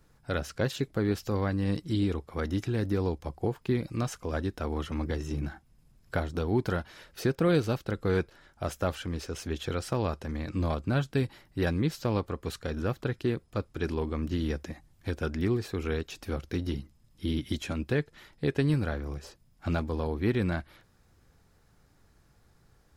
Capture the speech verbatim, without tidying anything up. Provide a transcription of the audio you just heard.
рассказчик повествования и руководитель отдела упаковки на складе того же магазина. Каждое утро все трое завтракают оставшимися с вечера салатами, но однажды Янми стала пропускать завтраки под предлогом диеты. Это длилось уже четвертый день. И И Чон Тэк это не нравилось. Она была уверена,